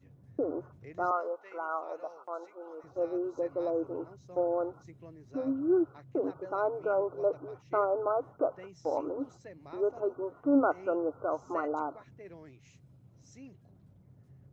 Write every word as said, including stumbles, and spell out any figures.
Histórias flauras da fonte queridas ladies born. You think that I'm going to let you sign my check for me? You're taking too much on yourself, my lad.